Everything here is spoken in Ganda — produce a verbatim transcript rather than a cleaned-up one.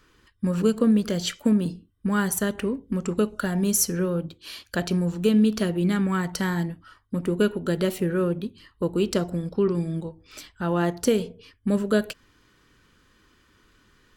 muvugeko mita kikumi mu asatu mutuuke ku Kamisi Road, kati muvuge mita bina mu ataano mutuuke ku Gaddafi Road okuyita ku Nkulungo. Awo ate muvuga